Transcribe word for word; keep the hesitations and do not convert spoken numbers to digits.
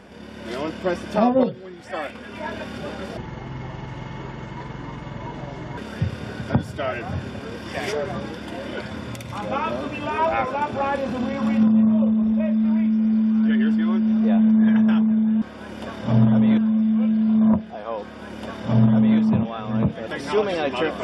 You don't press the top button when you start. I just started. I'm about to be loud for lap riders and we're reading the rules. You got yours going? Yeah. I mean, I hope. I haven't used it in a while. Assuming I turn.